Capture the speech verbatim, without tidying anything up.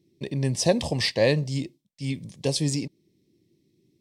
in den Zentrum stellen, die, die, dass wir sie